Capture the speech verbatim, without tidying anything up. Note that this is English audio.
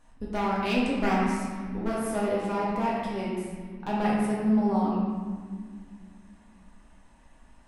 With our name to brass, but what said if I'd got kids, I might send them along.